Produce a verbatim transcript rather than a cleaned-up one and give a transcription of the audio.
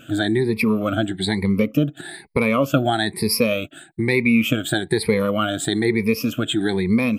because I knew that you were one hundred percent convicted, but I also wanted to say, maybe you should have said it this way, or I wanted to say, maybe this is what you really meant.